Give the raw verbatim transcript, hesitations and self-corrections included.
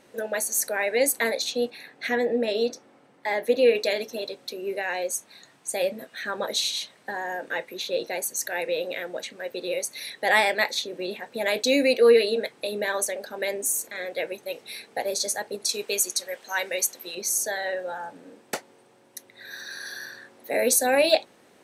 you know, my subscribers, and actually haven't made a video dedicated to you guys saying how much um, I appreciate you guys subscribing and watching my videos. But I am actually really happy, and I do read all your e emails and comments and everything, but it's just I've been too busy to reply most of you, so um, very sorry.